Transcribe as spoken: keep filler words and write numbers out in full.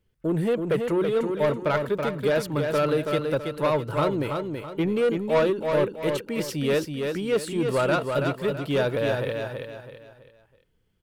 उन्हें पेट्रोलियम और प्राकृतिक गैस मंत्रालय के तत्वावधान में इंडियन ऑयल और H P C L P S U द्वारा अधिकृत किया गया है।